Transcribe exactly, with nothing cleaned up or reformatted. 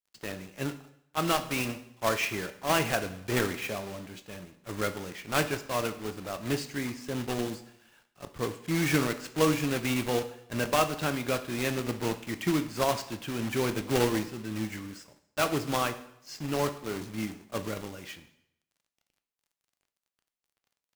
understanding. And I'm not being harsh here. I had a very shallow understanding of Revelation. I just thought it was about mystery, symbols, a profusion or explosion of evil, and that by the time you got to the end of the book, you're too exhausted to enjoy the glories of the New Jerusalem. That was my snorkeler's view of Revelation.